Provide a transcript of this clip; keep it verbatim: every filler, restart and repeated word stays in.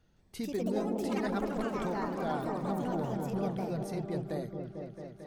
ที่เป็นเมืองที่นะครับท่านผู้ชมกับน้ำท่วมย้อนเขื่อนเซเปียนแตก